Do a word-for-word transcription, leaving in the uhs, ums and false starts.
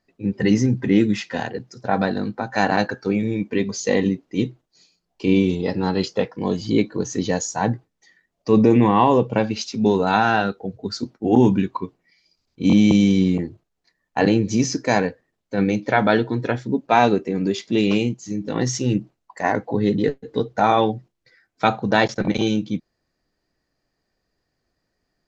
em três empregos, cara. Tô trabalhando pra caraca, tô em um emprego C L T, que é na área de tecnologia, que você já sabe. Tô dando aula para vestibular, concurso público. E, além disso, cara, também trabalho com tráfego pago. Eu tenho dois clientes, então, assim, cara, correria total. Faculdade também, que